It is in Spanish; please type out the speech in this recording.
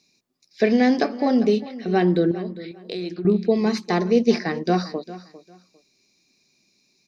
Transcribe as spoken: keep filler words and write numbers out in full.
Fernando Conde abandonó el grupo más tarde dejando a J.